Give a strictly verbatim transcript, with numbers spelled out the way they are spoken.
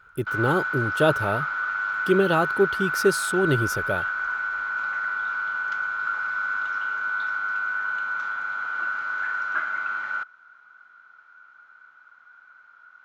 इतना ऊंचा था कि मैं रात को ठीक से सो नहीं सका।